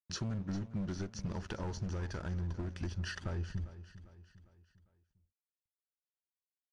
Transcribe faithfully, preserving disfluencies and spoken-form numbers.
Zungenblüten besitzen auf der Außenseite einen rötlichen Streifen.